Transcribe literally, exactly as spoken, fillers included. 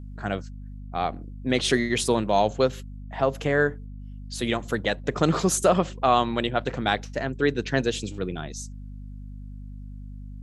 kind of um, make sure you're still involved with healthcare so you don't forget the clinical stuff um, when you have to come back to M three. The transition is really nice.